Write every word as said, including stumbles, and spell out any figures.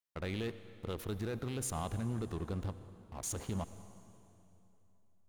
കടയിലെ റെഫ്രിജറേറ്ററിലെ സാധനങ്ങളുടെ ദുർഗന്ധം അസഹ്യമാണ്.